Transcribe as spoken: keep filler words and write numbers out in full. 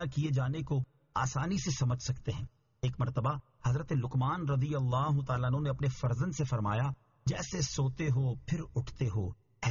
किए जाने को आसानी से समझ सकते हैं। एक मर्तबा हजरत लुकमान रज़ी अल्लाह तआला अन्हु ने अपने फर्जंद से फरमाया, जैसे सोते हो फिर उठते हो